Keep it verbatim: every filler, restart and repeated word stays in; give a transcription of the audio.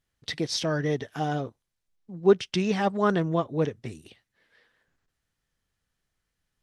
to get started. Uh, would, do you have one, and what would it be?